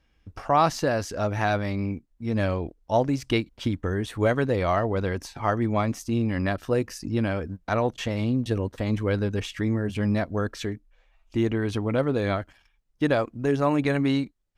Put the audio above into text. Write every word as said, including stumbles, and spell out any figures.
the process of having, you know, all these gatekeepers, whoever they are, whether it's Harvey Weinstein or Netflix, you know, that'll change. It'll change whether they're streamers or networks or theaters or whatever they are. You know, there's only going to be